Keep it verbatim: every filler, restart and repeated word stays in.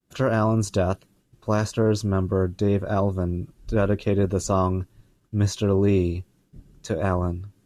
After Allen's death, Blasters member Dave Alvin dedicated the song "Mister Lee" to Allen.